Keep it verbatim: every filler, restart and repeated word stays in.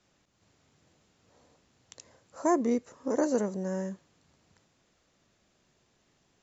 хабиб разрывная